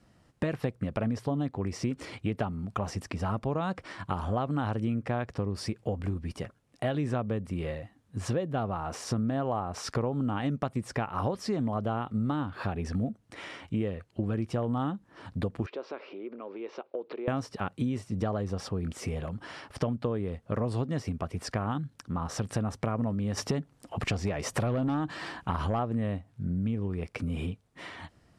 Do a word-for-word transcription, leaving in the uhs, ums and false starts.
Perfektne premyslené kulisy, je tam klasický záporák a hlavná hrdinka, ktorú si obľúbite. Elizabeth je zvedavá, smelá, skromná, empatická a hoci je mladá, má charizmu, je uveriteľná, dopúšťa sa chýb, no vie sa otriasť a ísť ďalej za svojím cieľom. V tomto je rozhodne sympatická, má srdce na správnom mieste, občas je aj strelená a hlavne miluje knihy.